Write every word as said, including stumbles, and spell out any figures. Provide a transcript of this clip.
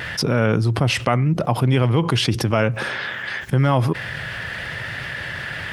äh, super spannend, auch in ihrer Wirkgeschichte, weil wenn man auf